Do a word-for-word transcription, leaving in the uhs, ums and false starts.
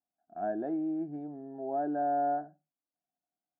عليهم ولا